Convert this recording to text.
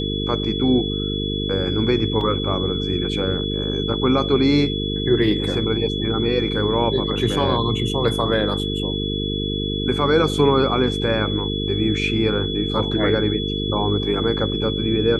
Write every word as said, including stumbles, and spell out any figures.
Infatti tu eh, non vedi povertà Brasile, cioè eh, da quel lato lì È più eh, ricca. sembra di essere in America, Europa, Non ci sono, perché non ci sono le favelas, insomma. le favela sono all'esterno, devi uscire, devi Ok. farti magari venti chilometri. A me è capitato di vedere